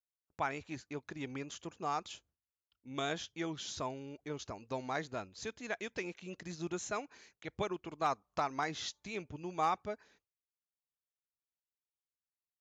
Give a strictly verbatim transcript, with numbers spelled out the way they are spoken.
Reparem que ele cria menos tornados, mas eles são, eles estão, dão mais dano. Se eu tirar, eu tenho aqui increase de duração, que é para o tornado estar mais tempo no mapa.